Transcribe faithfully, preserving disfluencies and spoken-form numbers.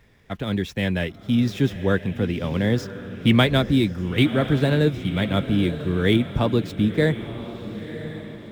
have to understand that he's just working for the owners. He might not be a great representative. He might not be a great public speaker.